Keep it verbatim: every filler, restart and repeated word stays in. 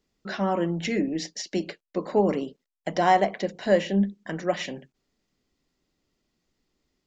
Bukharan Jews speak Bukhari, a dialect of Persian and Russian.